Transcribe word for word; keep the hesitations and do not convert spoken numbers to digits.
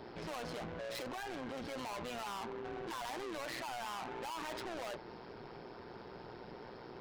做去，谁管你这些毛病啊？哪来那么多事儿啊？然后还冲我